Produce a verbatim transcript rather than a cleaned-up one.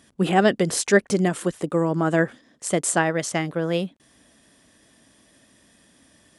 "We haven't been strict enough with the girl, Mother," said Cyrus angrily.